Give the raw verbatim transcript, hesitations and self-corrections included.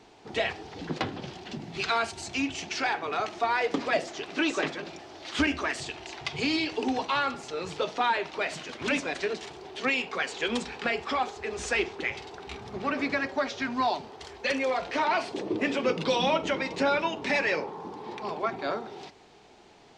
Death. He asks each traveler five questions. Three questions. Three questions. He who answers the five questions. Three questions. Three questions may cross in safety. But what if you get a question wrong? Then you are cast into the gorge of eternal peril. Oh, wacko.